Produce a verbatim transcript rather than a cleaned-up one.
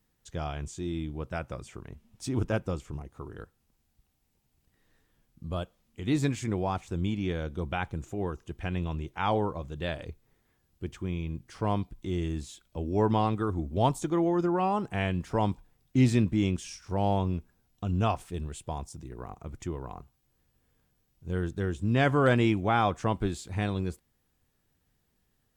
guy and see what that does for me. See what that does for my career. But it is interesting to watch the media go back and forth depending on the hour of the day between Trump is a warmonger who wants to go to war with Iran and Trump isn't being strong enough in response to the Iran to Iran. There's there's never any, wow, Trump is handling this.